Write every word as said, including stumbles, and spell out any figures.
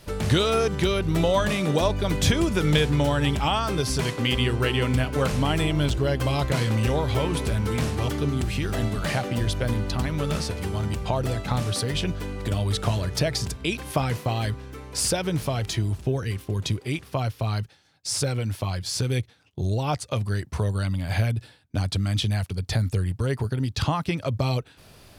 Good, good morning. Welcome to the mid-morning on the Civic Media Radio Network. My name is Greg Bach. I am your host, and we welcome you here, and we're happy you're spending time with us. If you want to be part of that conversation, you can always call or text. It's eight five five, seven five two, four eight four two, eight five five, seven five, Civic. Lots of great programming ahead, not to mention after the ten thirty break, we're going to be talking about